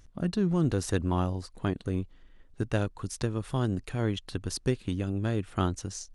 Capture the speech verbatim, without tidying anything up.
"I do wonder," said Myles, quaintly, "that thou couldst ever find the courage to bespake a young maid, Francis."